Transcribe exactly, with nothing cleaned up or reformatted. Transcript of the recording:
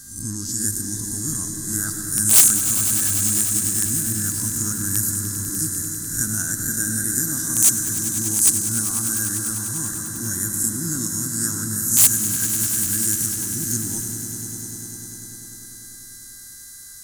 التكنولوجيات المتطورة ليعقد السيطرة الأمنية لجميع نقاط الملف التطبيق. كما أكد أن رجال حرس الحدود يواصلون العمل ليل نهار ويبذلون الغالي والنفيس من أجل حماية حدود الوطن.